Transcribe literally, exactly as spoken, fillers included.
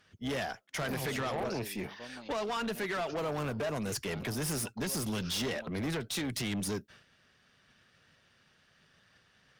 Yeah, trying to oh, figure out what with you. Well, I wanted to figure out what I want to bet on this game because this is this is legit. I mean, these are two teams that